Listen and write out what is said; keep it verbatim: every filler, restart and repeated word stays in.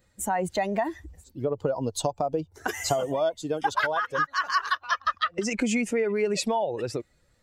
Size Jenga. You've got to put it on the top, Abby. That's how it works. You don't just collect them. Is it because you three are really small? This look